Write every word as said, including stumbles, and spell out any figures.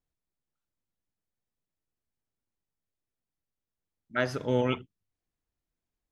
Mas o,